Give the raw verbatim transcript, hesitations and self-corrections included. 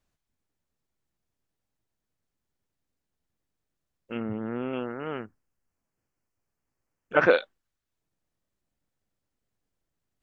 อืมก็คือ